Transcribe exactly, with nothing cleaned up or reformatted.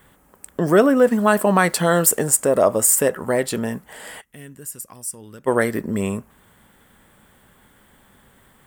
really living life on my terms instead of a set regimen. And this has also liberated me